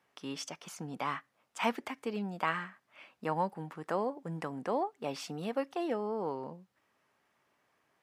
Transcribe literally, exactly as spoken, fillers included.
시작했습니다. 잘 부탁드립니다. 영어 공부도 운동도 열심히 해볼게요.